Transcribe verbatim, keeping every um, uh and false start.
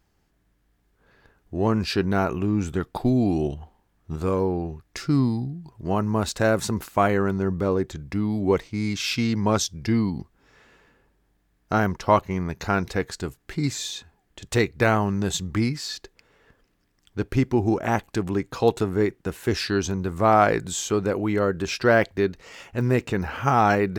One should not lose their cool, though, too, one must have some fire in their belly to do what he, she must do. I am talking in the context of peace, to take down this beast. The people who actively cultivate the fissures and divides so that we are distracted and they can hide